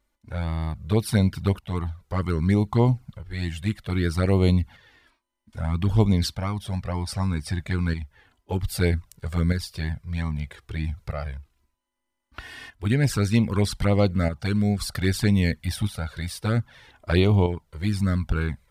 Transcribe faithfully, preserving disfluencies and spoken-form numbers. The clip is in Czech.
docent doktor Pavel Milko, PhD, ktorý je zároveň duchovným správcom pravoslavnej cirkevnej obce v meste Mielnik pri Prahe. Budeme sa s ním rozprávať na tému vzkriesenie Isusa Krista a jeho význam pre